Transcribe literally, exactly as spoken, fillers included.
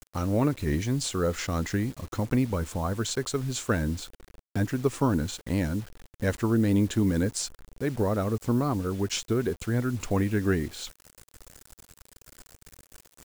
On one occasion, Saref Chantry, accompanied by five or six of his friends, entered the furnace and, after remaining two minutes, they brought out a thermometer which stood at three hundred twenty degrees.